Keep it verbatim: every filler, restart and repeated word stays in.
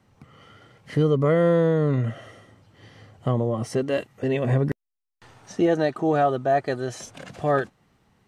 Feel the burn. I don't know why I said that. Anyway, have a great. See, isn't that cool how the back of this part